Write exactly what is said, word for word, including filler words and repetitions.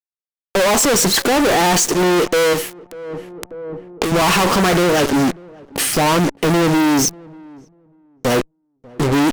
Oh, also a subscriber asked me if, well, how come I didn't like farm any of these like wheat